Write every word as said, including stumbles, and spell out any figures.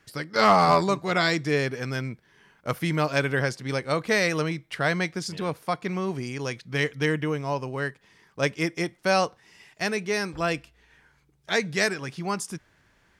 It's like, oh, look what I did. And then a female editor has to be like, okay, let me try and make this into yeah. a fucking movie. Like they're, they're doing all the work. Like it, it felt, and again, like I get it. Like he wants to,